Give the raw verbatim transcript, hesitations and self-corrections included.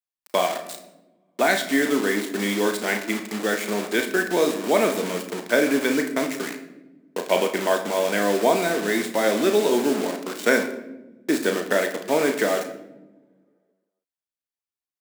Five. Last year, the race for New York's nineteenth congressional district was one of the most competitive in the country. Republican Mark Molinaro won that race by a little over one percent. His Democratic opponent, Josh